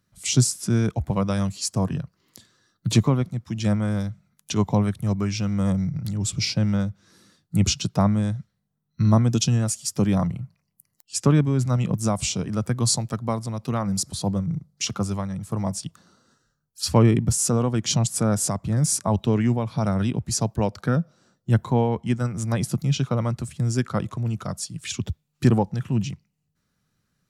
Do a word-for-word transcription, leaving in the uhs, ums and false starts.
Wszyscy opowiadają historię. Gdziekolwiek nie pójdziemy, czegokolwiek nie obejrzymy, nie usłyszymy, nie przeczytamy, mamy do czynienia z historiami. Historie były z nami od zawsze i dlatego są tak bardzo naturalnym sposobem przekazywania informacji. W swojej bestsellerowej książce Sapiens autor Yuval Harari opisał plotkę jako jeden z najistotniejszych elementów języka i komunikacji wśród pierwotnych ludzi.